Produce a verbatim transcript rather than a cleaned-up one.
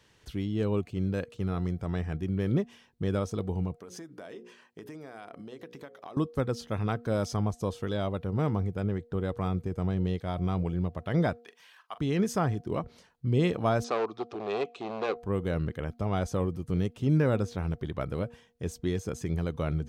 three year old kinder කියන නමින් තමයි හැඳින්වෙන්නේ. මේ දවස්වල බොහොම ප්‍රසිද්ධයි. ඉතින් මේක ටිකක් අලුත් වැඩසටහනක් සමස්ත ඕස්ට්‍රේලියාවටම මම හිතන්නේ වික්ටෝරියා ප්‍රාන්තයේ තමයි මේ කාරණා මුලින්ම පටන් ගත්තේ. අපි ඒ නිසා හිතුවා මේ වයස අවුරුදු තුනේ කින්ඩර් ප්‍රෝග්‍රෑම් එක නැත්නම් වයස අවුරුදු තුනේ කින්ඩර් වැඩසටහන පිළිබඳව S B S සිංහල ගුවන්විදුලිය